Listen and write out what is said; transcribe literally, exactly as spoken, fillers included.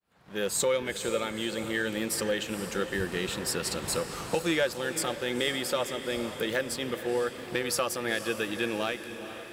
The soil mixture that I'm using here and the installation of a drip irrigation system. So hopefully you guys learned something. Maybe you saw something that you hadn't seen before. Maybe you saw something I did that you didn't like.